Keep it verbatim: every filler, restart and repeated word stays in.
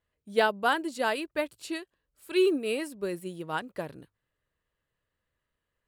یا بنٛد جایہِ پٮ۪ٹھ چھِ فری نیز بٲزی یِوان کرنہٕ۔